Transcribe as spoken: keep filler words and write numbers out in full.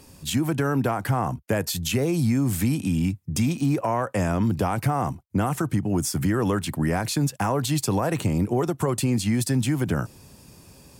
Juvederm dot com. That's J U V E D E R M dot com. Not for people with severe allergic reactions, allergies to lidocaine, or the proteins used in Juvederm.